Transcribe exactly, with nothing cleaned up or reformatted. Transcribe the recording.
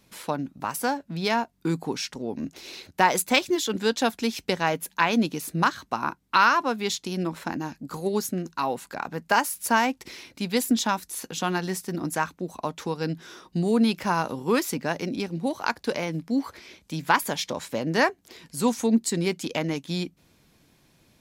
von Wasser via Ökostrom. Da ist technisch und wirtschaftlich bereits einiges machbar, aber wir stehen noch vor einer großen Aufgabe. Das zeigt die Wissenschaftsjournalistin und Sachbuchautorin Monika Rösiger in ihrem hochaktuellen Buch Die Wasserstoffwende. So funktioniert die Energie